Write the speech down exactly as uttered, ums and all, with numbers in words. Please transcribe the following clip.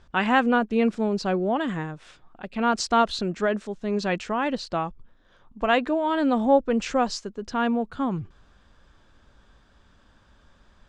I have not the influence I want to have. I cannot stop some dreadful things I try to stop, but I go on in the hope and trust that the time will come.